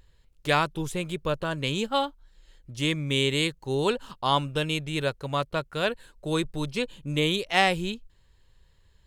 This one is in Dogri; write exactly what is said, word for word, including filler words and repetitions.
क्या तुसें गी पता नेईं हा जे मेरे कोल आमदनी दी रकमा तक्कर कोई पुज्ज नेईं है ही?